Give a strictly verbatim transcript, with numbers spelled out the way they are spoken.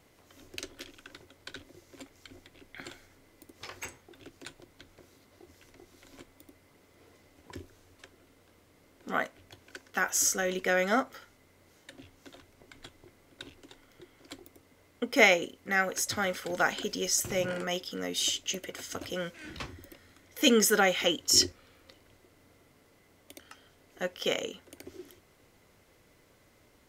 Right, that's slowly going up. Okay, now it's time for that hideous thing making those stupid fucking things that I hate. Okay.